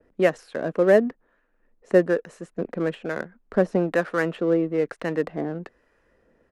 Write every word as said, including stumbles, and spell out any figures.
Yes, Sir Ethelred, said the Assistant Commissioner, pressing deferentially the extended hand.